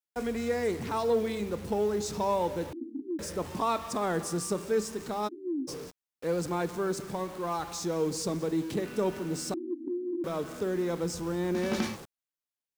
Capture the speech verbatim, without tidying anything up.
seventy-eight, Halloween, the Polish Hall, the the Pop-Tarts, the Sophisticados. It was my first punk rock show. Somebody kicked open the side, about thirty of us ran in.